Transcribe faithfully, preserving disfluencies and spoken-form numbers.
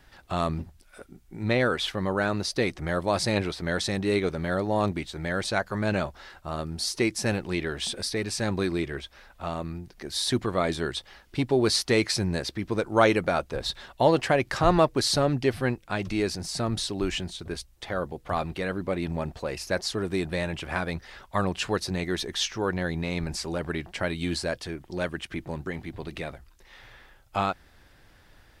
Um, mayors from around the state, the mayor of Los Angeles, the mayor of San Diego, the mayor of Long Beach, the mayor of Sacramento, um, state Senate leaders, state assembly leaders, um, supervisors, people with stakes in this, people that write about this, all to try to come up with some different ideas and some solutions to this terrible problem, get everybody in one place. That's sort of the advantage of having Arnold Schwarzenegger's extraordinary name and celebrity to try to use that to leverage people and bring people together. Uh,